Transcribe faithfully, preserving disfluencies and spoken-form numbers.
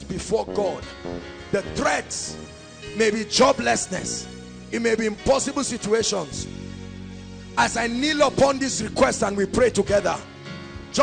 before God. The threats may be joblessness, it may be impossible situations. As I kneel upon this request and we pray together,